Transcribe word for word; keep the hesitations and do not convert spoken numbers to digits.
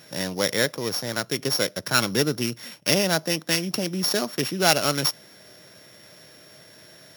And what Erica was saying, I think it's like accountability. And I think, man, you can't be selfish. You got to understand.